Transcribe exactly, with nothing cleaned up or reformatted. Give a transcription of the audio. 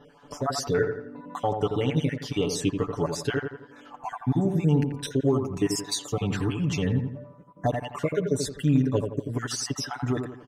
cluster called the Laniakea supercluster are moving toward this strange region at an incredible speed of over six hundred